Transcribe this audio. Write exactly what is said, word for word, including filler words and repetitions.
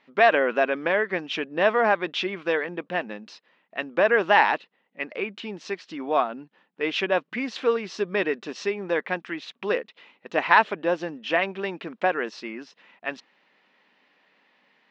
Better that Americans should never have achieved their independence, and better that, in eighteen sixty-one, they should have peacefully submitted to seeing their country split into half a dozen jangling confederacies and